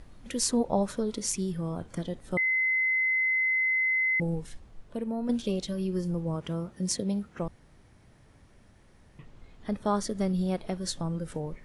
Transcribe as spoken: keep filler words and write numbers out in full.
It was so awful to see her that at first he didn't move, but a moment later he was in the water and swimming across and faster than he had ever swum before.